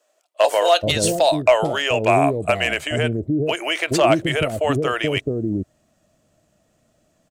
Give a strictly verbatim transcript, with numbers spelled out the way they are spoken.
Of, of a, what is far. A real bomb. I mean, if you hit, we, we can talk. If you hit a four thirty, we